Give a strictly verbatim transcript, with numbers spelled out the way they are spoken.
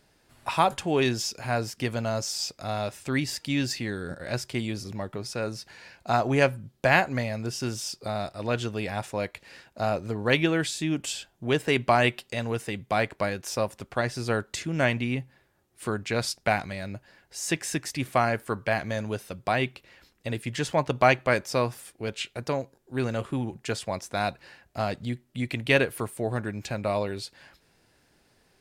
Hot Toys has given us uh, three S K Us here, or S K Us as Marco says. Uh, we have Batman. This is uh, allegedly Affleck. Uh, the regular suit with a bike and with a bike by itself. The prices are two hundred ninety dollars for just Batman, six hundred sixty-five dollars for Batman with the bike. And if you just want the bike by itself, which I don't really know who just wants that, uh, you you can get it for four hundred ten dollars.